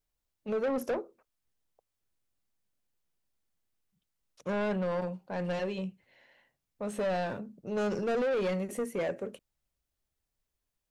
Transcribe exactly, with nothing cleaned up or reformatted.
¿No te gustó? Ah, no, a nadie. O sea, no, no le veía necesidad porque